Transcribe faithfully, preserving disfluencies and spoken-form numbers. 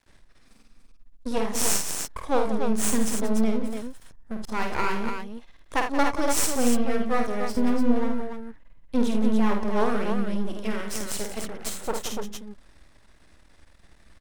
Yes, cold and insensible nymph, replied I, that luckless swain your brother is no more, and you may now glory in being the heiress of Sir Edward's fortune.